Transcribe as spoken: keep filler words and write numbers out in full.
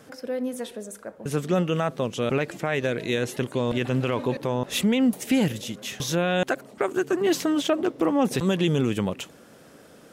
które nie zeszły ze sklepu. Ze względu na to, że Black Friday jest tylko jeden do roku, to śmiem twierdzić, że tak naprawdę to nie są żadne promocje. Mydlimy ludziom oczy.